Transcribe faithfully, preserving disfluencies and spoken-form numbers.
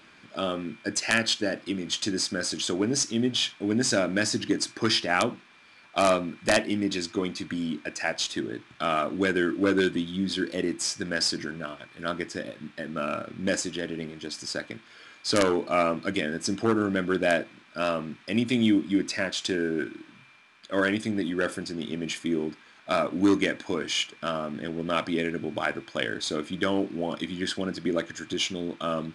um, attach that image to this message. So when this image, when this uh, message gets pushed out, um, that image is going to be attached to it, uh, whether whether the user edits the message or not. And I'll get to ed uh, message editing in just a second. So um, again, it's important to remember that um, anything you you attach to, or anything that you reference in the image field, uh, will get pushed um, and will not be editable by the player. So if you don't want, if you just want it to be like a traditional um,